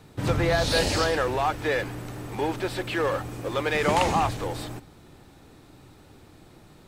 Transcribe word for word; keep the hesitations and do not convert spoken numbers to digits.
of the Advent train are locked in. Move to secure. Eliminate all hostiles.